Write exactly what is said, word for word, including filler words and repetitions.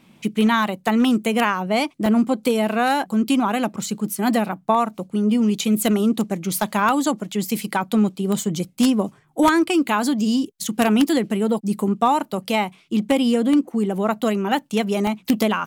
disciplinare talmente grave da non poter continuare la prosecuzione del rapporto, quindi un licenziamento per giusta causa o per giustificato motivo soggettivo, o anche in caso di superamento del periodo di comporto, che è il periodo in cui il lavoratore in malattia viene tutelato.